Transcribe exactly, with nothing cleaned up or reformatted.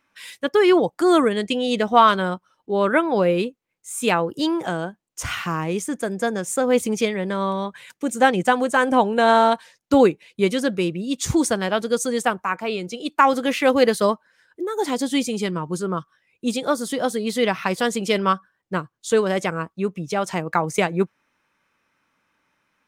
那对于我个人的定义的话呢，我认为小婴儿才是真正的社会新鲜人哦，不知道你赞不赞同呢？对，也就是 baby 一出生来到这个世界上，打开眼睛一到这个社会的时候，那个才是最新鲜嘛，不是吗？已经二十岁二十一岁了还算新鲜吗？那所以我才讲啊，有比较才有高下，有